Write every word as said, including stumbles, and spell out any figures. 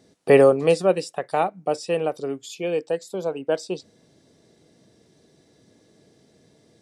Però on més va destacar va ser en la traducció de textos a diverses llengües.